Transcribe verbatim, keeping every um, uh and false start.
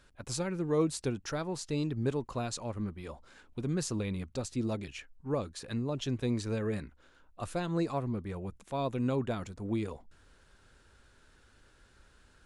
At the side of the road stood a travel-stained middle-class automobile, with a miscellany of dusty luggage, rugs, and luncheon things therein. A family automobile with the father no doubt at the wheel.